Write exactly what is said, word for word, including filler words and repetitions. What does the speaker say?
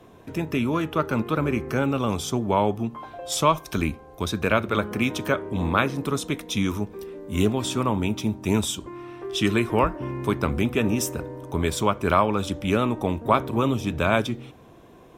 Em oitenta e oito, a cantora americana lançou o álbum Softly, considerado pela crítica o mais introspectivo e emocionalmente intenso. Shirley Horn foi também pianista. Começou a ter aulas de piano com quatro anos de idade